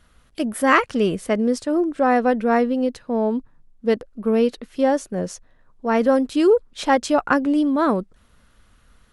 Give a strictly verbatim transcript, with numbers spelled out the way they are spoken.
"Exactly," said Mister Hoopdriver, driving it home with great fierceness. "Why don't you shut your ugly mouth?"